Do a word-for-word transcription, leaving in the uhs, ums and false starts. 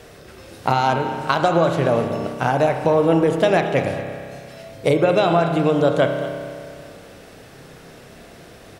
আর আধা পাওয়া সেটা বলবেন না, আর এক পাওয়া ওজন বেচতাম এক টাকা। এইভাবে আমার জীবনযাত্রা